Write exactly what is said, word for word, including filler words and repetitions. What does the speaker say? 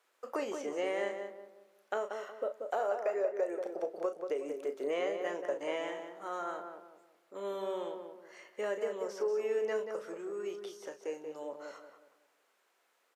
かっこいいですよね。あ、あ、わかるわかる、ポコポコポって言っててね、なんかね、はい、うん、いやでもそういうなんか古い喫茶店の